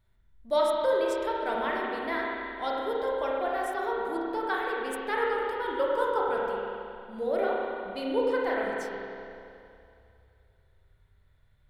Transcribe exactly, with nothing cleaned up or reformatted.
ବସ୍ତୁନିଷ୍ଠ ପ୍ରମାଣ ବିନା ଅଦ୍ଭୁତ କଳ୍ପନା ସହ ଭୂତ କାହାଣୀ ବିସ୍ତାର କରୁଥିବା ଲୋକଙ୍କ ପ୍ରତି ମୋର ବିମୁଖତା ରହିଛି।